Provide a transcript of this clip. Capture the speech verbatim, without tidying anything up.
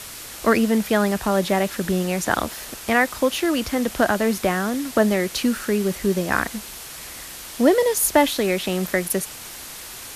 or even feeling apologetic for being yourself. In our culture, we tend to put others down when they're too free with who they are. Women especially are shamed for existing